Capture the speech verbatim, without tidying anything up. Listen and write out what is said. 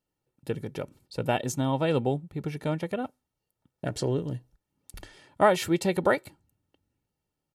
did a good job. So that is now available. People should go and check it out. Absolutely. All right, should we take a break?